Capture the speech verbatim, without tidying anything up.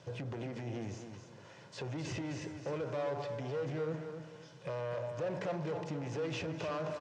that you believe he is. So this is all about behavior. Uh, then come the optimization part.